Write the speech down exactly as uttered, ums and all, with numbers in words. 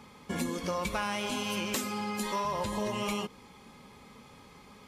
อยู่ต่อไปก็คง